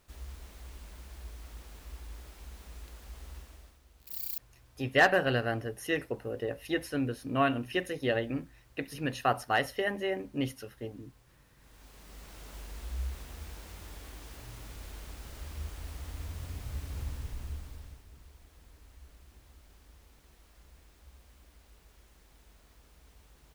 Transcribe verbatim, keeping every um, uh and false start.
Die werberelevante Zielgruppe der vierzehn- bis neunundvierzigjährigen gibt sich mit Schwarz-Weiß-Fernsehen nicht zufrieden.